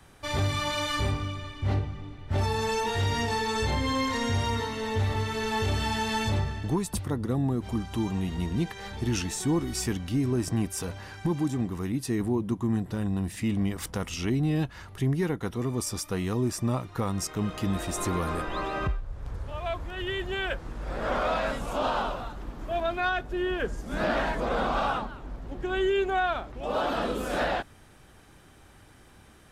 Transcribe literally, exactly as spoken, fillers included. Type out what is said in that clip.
Гость программы «Культурный дневник» – режиссер Сергей Лазница. Мы будем говорить о его документальном фильме «Вторжение», премьера которого состоялась на Каннском кинофестивале. Слава Украине! Героям слава! Слава нації! Смерть ворогам! Україна! Понад усе!